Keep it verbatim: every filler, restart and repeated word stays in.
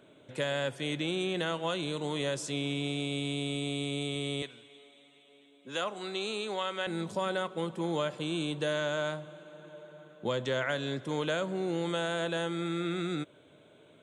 الكافرين غير يسير ذرني ومن خلقت وحيدا وجعلت له مالا